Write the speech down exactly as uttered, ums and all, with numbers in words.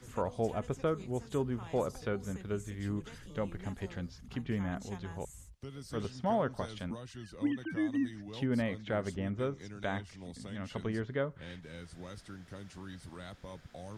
for a whole episode. We'll still do whole episodes, and for those of you who don't become patrons, keep doing that. We'll do whole. For the smaller questions, we did these Q and A extravaganzas back, you know, a couple years ago. And as Western countries wrap up arms